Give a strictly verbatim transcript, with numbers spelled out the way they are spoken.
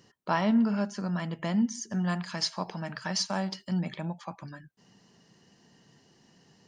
Balm gehört zur Gemeinde Benz im Landkreis Vorpommern-Greifswald in Mecklenburg-Vorpommern.